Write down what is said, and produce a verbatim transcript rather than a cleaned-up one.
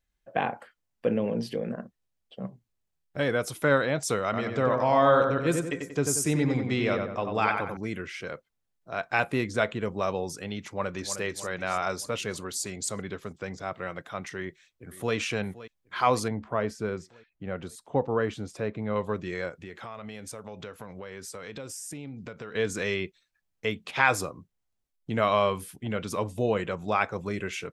back, but no one's doing that. So. Hey, that's a fair answer. I mean, I mean there, there are, there is, it does seemingly be a, a lack of leadership uh, at the executive levels in each one of these states right now, as, especially as we're seeing so many different things happening around the country, inflation, housing prices, you know, just corporations taking over the uh, the economy in several different ways. So it does seem that there is a a chasm, you know, of, you know, just a void of lack of leadership